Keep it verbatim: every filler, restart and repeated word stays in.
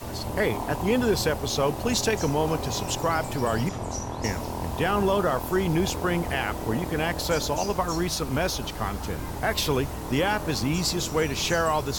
Hey, at the end of this episode, please take a moment to subscribe to our YouTube channel and download our free NewSpring app where you can access all of our recent message content. Actually, the app is the easiest way to share all this